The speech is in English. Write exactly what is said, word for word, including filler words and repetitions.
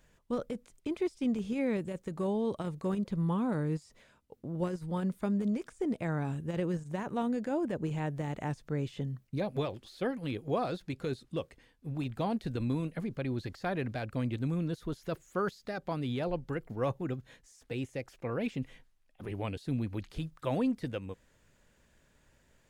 Well, it's interesting to hear that the goal of going to Mars was one from the Nixon era, that it was that long ago that we had that aspiration. Yeah, well, certainly it was, because, look, we'd gone to the moon. Everybody was excited about going to the moon. This was the first step on the yellow brick road of space exploration. Everyone assumed we would keep going to the moon.